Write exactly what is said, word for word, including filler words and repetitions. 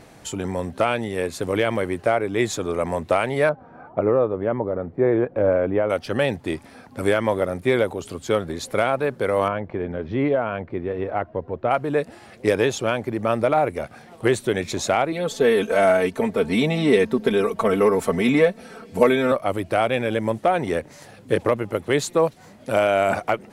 Sulle montagne, se vogliamo evitare l'esodo dalla montagna, allora dobbiamo garantire eh, gli allacciamenti, dobbiamo garantire la costruzione di strade, però anche l'energia, anche di acqua potabile e adesso anche di banda larga. Questo è necessario se eh, i contadini e tutte le, con le loro famiglie vogliono abitare nelle montagne e proprio per questo eh,